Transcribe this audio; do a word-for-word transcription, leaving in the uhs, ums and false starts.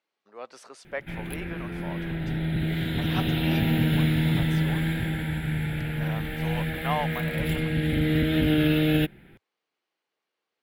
Und du hattest Respekt vor Regeln und vor Autorität. Man kannte die Motivation. Ähm, so, genau, meine Eltern.